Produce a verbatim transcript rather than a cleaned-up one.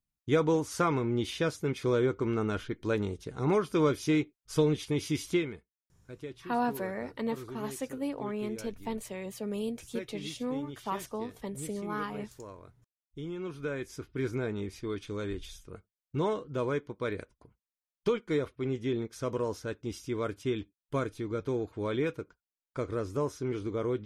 Я был самым несчастным человеком на нашей планете, а может и во всей Солнечной системе. However, enough classically oriented fencers remain to keep traditional classical fencing alive. И не нуждается в признании всего человечества. Но давай по порядку. Только я в понедельник собрался отнести в артель партию готовых вуалеток, как раздался междугородний